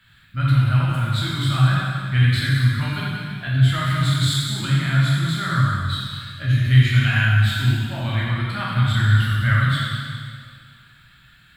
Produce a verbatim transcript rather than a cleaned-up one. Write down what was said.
Mental health and suicide, getting sick from COVID, and disruptions to schooling as concerns. Education and school quality were the top concerns for parents.